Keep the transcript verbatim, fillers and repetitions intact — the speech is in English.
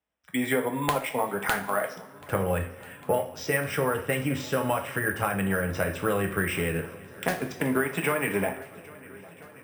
because you have a much longer time horizon. Totally. Well, Sam Shore, thank you so much for your time and your insights. Really appreciate it. Yeah, it's been great to join you today.